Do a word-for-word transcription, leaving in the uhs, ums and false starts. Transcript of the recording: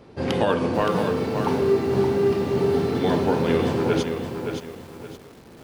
Part of the part, part of the part. More importantly, it was tradition.